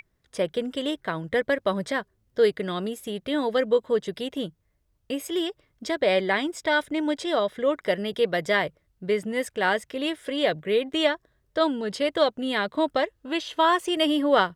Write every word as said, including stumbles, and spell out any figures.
Check in के लिए counter पर पहुँचा तो इकोनॉमी सीटें ओवरबुक हो चुकी थीं, इसलिए जब एयरलाइन स्टाफ ने मुझे ऑफ़लोड करने के बजाय बिज़नेस क्लास के लिए फ्री अपग्रेड दिया तो मुझे तो अपनी आँखों पर विश्वास ही नहीं हुआ।